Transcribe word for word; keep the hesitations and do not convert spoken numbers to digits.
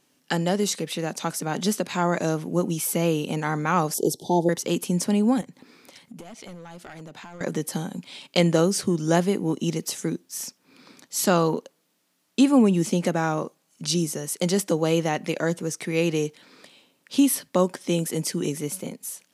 another scripture that talks about just the power of what we say in our mouths is Proverbs eighteen twenty-one. Death and life are in the power of the tongue, and those who love it will eat its fruits. So even when you think about Jesus and just the way that the earth was created, he spoke things into existence.